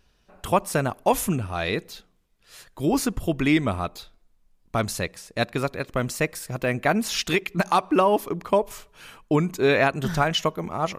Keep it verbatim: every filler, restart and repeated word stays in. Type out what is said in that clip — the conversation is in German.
trotz seiner Offenheit große Probleme hat beim Sex. Er hat gesagt, er hat beim Sex hat er einen ganz strikten Ablauf im Kopf und äh, er hat einen totalen Stock im Arsch.